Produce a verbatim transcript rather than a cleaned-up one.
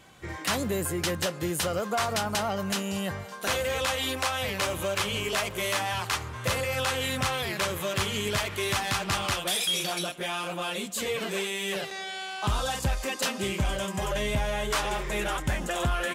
खाइंदे सीगे जद्दी सरदारां नाल नी तेरे लई माइंड फ्री लेके आया तेरे लई माइंड फ्री लेके आया नाल बैठी गल प्यार वाली छेड़ दे आला चक चंडीगढ़ मुड़े आया यार तेरा पिंड वाले